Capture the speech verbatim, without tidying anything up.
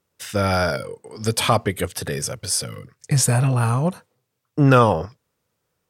the the topic of today's episode. Is that allowed? No.